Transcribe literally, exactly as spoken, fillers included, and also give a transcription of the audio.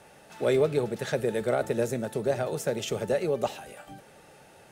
ويوجه باتخاذ الإجراءات اللازمة تجاه أسر الشهداء والضحايا.